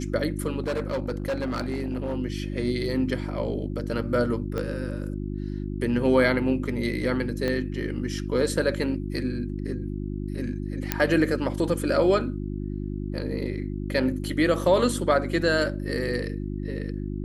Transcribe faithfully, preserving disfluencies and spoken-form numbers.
بعيب في المدرب او بتكلم عليه ان هو مش هينجح او بتنبأ له ب... بان هو يعني ممكن يعمل نتائج مش كويسة، لكن ال... ال... ال... الحاجة اللي كانت محطوطة في الاول يعني كانت كبيرة خالص، وبعد كده